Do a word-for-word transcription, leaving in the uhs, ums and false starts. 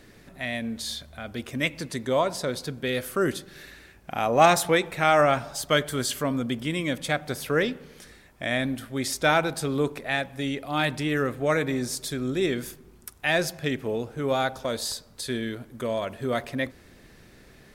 and uh, be connected to God so as to bear fruit. Uh, last week, Kara spoke to us from the beginning of chapter three, and we started to look at the idea of what it is to live as people who are close to God, who are connected.